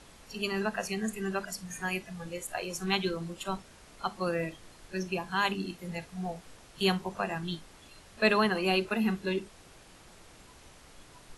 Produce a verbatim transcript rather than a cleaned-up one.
Si tienes vacaciones, tienes vacaciones, nadie te molesta, y eso me ayudó mucho a poder pues viajar y tener como tiempo para mí. Pero bueno, y ahí por ejemplo